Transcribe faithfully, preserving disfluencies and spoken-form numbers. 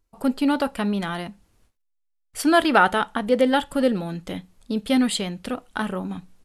Ho continuato a camminare. Sono arrivata a Via dell'Arco del Monte, in pieno centro, a Roma.